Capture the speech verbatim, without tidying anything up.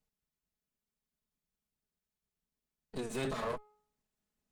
ازاي تعرف؟